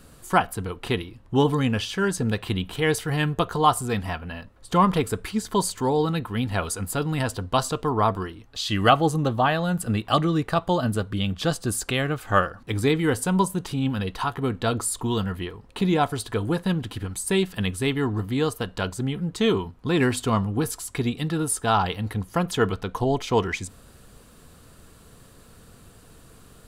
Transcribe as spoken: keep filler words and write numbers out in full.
frets about Kitty. Wolverine assures him that Kitty cares for him, but Colossus ain't having it. Storm takes a peaceful stroll in a greenhouse and suddenly has to bust up a robbery. She revels in the violence, and the elderly couple ends up being just as scared of her. Xavier assembles the team and they talk about Doug's school interview. Kitty offers to go with him to keep him safe, and Xavier reveals that Doug's a mutant too. Later, Storm whisks Kitty into the sky and confronts her with the cold shoulder she's